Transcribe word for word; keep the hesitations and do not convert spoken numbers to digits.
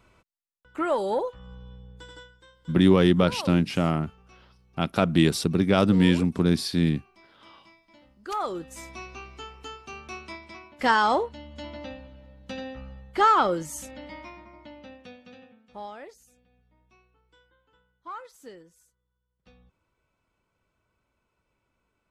Crow. Abriu aí bastante a, a cabeça. Obrigado mesmo por esse... Goats. Cow. Cows. Horse. Horses.